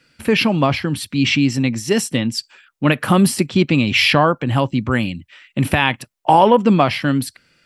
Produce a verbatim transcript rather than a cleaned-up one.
Beneficial mushroom species in existence when it comes to keeping a sharp and healthy brain. In fact, all of the mushrooms